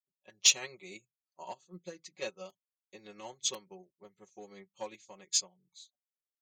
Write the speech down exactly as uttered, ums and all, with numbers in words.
and changi are often played together in an ensemble when performing polyphonic songs.